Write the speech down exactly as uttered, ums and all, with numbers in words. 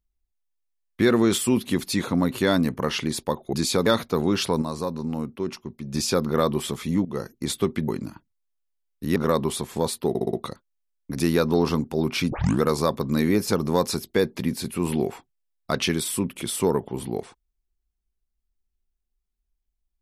Первые сутки в Тихом океане прошли спокойно. Десятая яхта вышла на заданную точку пятьдесят градусов юга и сто пятьдесят градусов востока, где я должен получить северо-западный ветер двадцать пять-тридцать узлов, а через сутки сорок узлов.